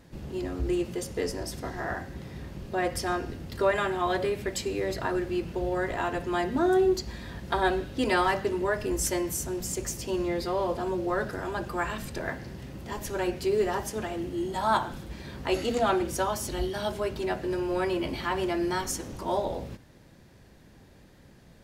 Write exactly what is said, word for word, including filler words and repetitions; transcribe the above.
you know, leave this business for her. But um, going on holiday for two years, I would be bored out of my mind. Um, you know, I've been working since I'm sixteen years old. I'm a worker, I'm a grafter. That's what I do, that's what I love. I, even though I'm exhausted, I love waking up in the morning and having a massive goal.